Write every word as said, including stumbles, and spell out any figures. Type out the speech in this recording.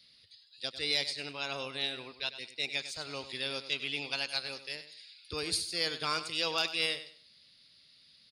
जब से ये एक्सीडेंट वगैरह हो रहे हैं रोड पे, आप देखते हैं कि अक्सर लोग गिरे होते हैं, व्हीलिंग वगैरह कर रहे होते हैं। तो इससे रुझान से ये हुआ कि